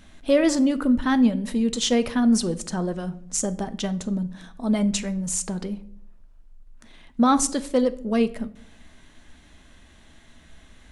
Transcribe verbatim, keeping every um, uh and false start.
"Here is a new companion for you to shake hands with, Tulliver," said that gentleman on entering the study. "Master Philip Wakem."